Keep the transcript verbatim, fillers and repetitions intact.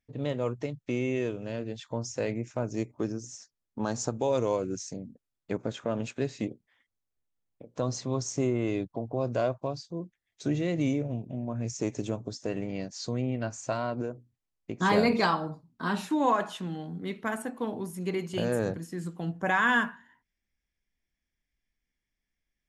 melhora o tempero, né? A gente consegue fazer coisas mais saborosas, assim. Eu particularmente prefiro. Então, se você concordar, eu posso sugerir um- uma receita de uma costelinha suína assada. O que que você Ai, acha? legal. Acho ótimo. Me passa com os ingredientes que eu É, preciso comprar.